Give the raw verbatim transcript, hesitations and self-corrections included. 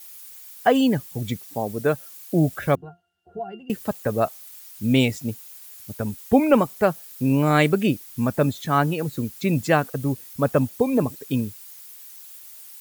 ꯑꯩꯅ ꯍꯧꯖꯤꯛ ꯐꯥꯎꯕꯗ ꯎꯈ꯭ꯔꯕ ꯈ꯭ꯋꯥꯏꯗꯒꯤ ꯐꯠꯇꯕ ꯃꯦꯁꯅꯤ꯫ ꯃꯇꯝ ꯄꯨꯝꯅꯃꯛꯇ ꯉꯥꯏꯕꯒꯤ ꯃꯇꯝ ꯁꯥꯡꯉꯤ ꯑꯃꯁꯨꯡ ꯆꯤꯟꯖꯥꯛ ꯑꯗꯨ ꯃꯇꯝ ꯄꯨꯝꯅꯃꯛꯇ ꯏꯪꯉꯤ꯫